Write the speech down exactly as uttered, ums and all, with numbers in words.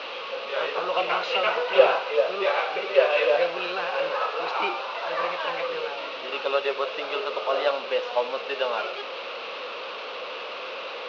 perlu kan masa untuk dia alhamdulillah mesti ada keringet-keringetnya lah. Jadi kalau dia buat single satu kali yang best, kamu mesti dengar.